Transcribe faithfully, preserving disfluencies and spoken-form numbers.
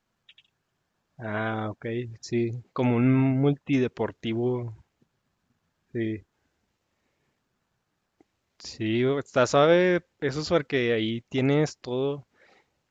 Ah, ok, sí, como un multideportivo, sí. Sí, está suave, eso es porque ahí tienes todo.